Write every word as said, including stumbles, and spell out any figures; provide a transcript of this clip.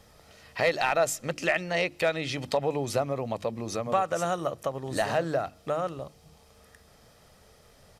هاي الاعراس مثل عندنا هيك كانوا يجيبوا طبل وزمر وما طبل وزمر بعد لهلا الطبل والزمر لهلا لهلا